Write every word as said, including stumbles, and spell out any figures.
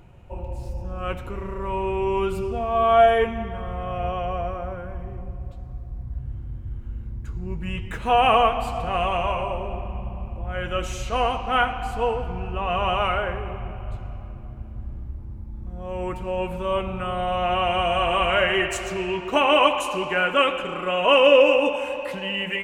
That grows by night, to be cut down by the sharp axe of light, out of the night two cocks together crow, cleaving